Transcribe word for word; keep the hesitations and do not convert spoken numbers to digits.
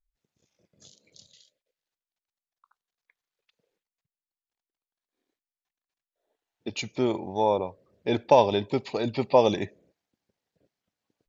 Et tu peux, voilà. Elle parle, elle peut, pr- elle peut parler.